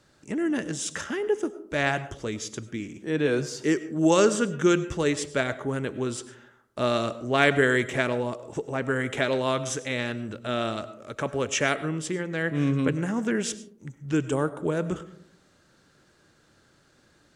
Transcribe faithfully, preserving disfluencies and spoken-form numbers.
Internet is kind of a bad place to be. It is. It was a good place back when it was uh, library catalog, library catalogs and uh, a couple of chat rooms here and there. Mm-hmm. But now there's the dark web.